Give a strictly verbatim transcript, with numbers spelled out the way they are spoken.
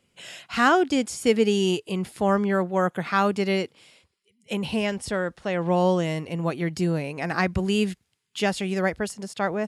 How did Civity inform your work, or how did it enhance or play a role in, in what you're doing? And I believe, Jess, are you the right person to start with?